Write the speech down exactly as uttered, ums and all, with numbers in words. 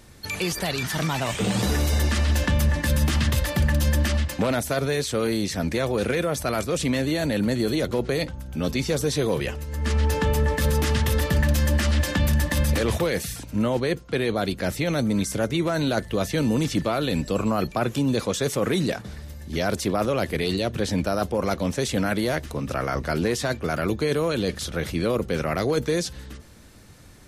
Estar informado. Buenas tardes, soy Santiago Herrero. Hasta las dos y media en el Mediodía COPE, Noticias de Segovia. El juez no ve prevaricación administrativa en la actuación municipal en torno al parking de José Zorrilla y ha archivado la querella presentada por la concesionaria contra la alcaldesa Clara Luquero, el exregidor Pedro Aragüetes